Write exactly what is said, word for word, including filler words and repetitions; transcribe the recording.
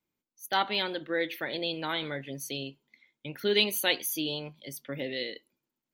Stopping on the bridge for any non-emergency, including sightseeing, is prohibited.